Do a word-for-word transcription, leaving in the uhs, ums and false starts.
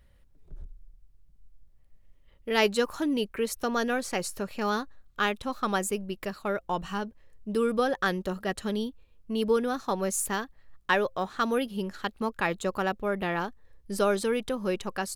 ৰাজ্যখন নিকৃষ্ট মানৰ স্বাস্থ্যসেৱা, আৰ্থ সামাজিক বিকাশৰ অভাৱ, দুৰ্বল আন্তঃগাঁথনি, নিবনুৱা সমস্যা আৰু অসামৰিক হিংসাত্মক কাৰ্যকলাপৰ দ্বাৰা জৰ্জৰিত হৈ থকা